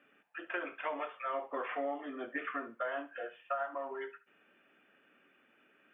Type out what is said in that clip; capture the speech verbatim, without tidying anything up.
Peter and Thomas now perform in a different band as Symarip.